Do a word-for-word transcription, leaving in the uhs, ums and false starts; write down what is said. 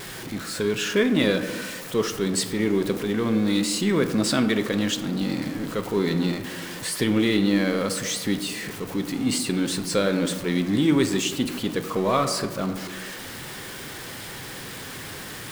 Их совершение, то, что инспирирует определенные силы, это на самом деле, конечно, никакое не стремление осуществить какую-то истинную социальную справедливость, защитить какие-то классы там.